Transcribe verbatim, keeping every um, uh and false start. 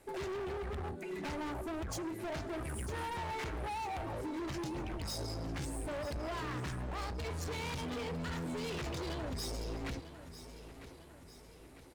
And I thought you felt the same way too. So why I'll be changing, I see you.